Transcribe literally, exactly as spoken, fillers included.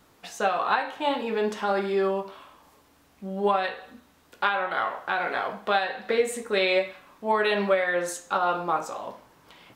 So I can't even tell you what, I don't know, I don't know. But basically, Warden wears a muzzle.